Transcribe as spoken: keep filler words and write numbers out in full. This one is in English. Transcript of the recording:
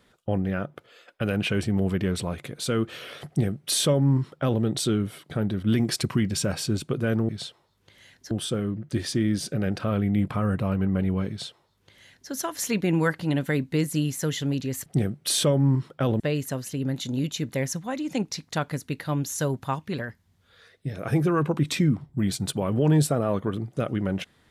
on the app, and then shows you more videos like it. So, you know, some elements of kind of links to predecessors, but then always. Also, this is an entirely new paradigm in many ways. So it's obviously been working in a very busy social media you know, some element space. Obviously, you mentioned YouTube there. So why do you think TikTok has become so popular? Yeah, I think there are probably two reasons why. One is that algorithm that we mentioned.